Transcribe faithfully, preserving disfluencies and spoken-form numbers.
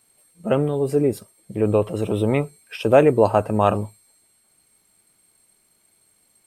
Бримнуло залізо, і Людота зрозумів, що далі благати марно.